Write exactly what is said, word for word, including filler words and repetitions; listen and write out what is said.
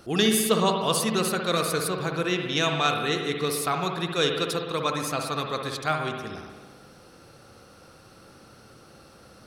ଉଣେଇଶହ ଅଶୀ ଦଶକର ଶେଷ ଭାଗରେ ମିଆଁମାରରେ ଏକ ସାମଗ୍ରିକ ଏକଛତ୍ରବାଦୀ ଶାସନ ପ୍ରତିଷ୍ଠା ହୋଇଥିଲା।